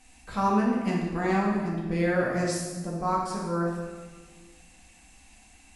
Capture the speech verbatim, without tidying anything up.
common and brown and bare as the box of earth